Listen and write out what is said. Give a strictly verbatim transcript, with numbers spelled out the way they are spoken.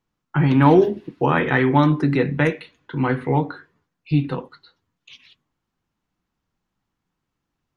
"I know why I want to get back to my flock," he talked.